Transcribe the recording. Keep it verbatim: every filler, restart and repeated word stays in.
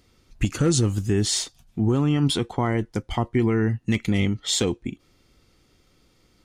Because of this, Williams acquired the popular nickname Soapy.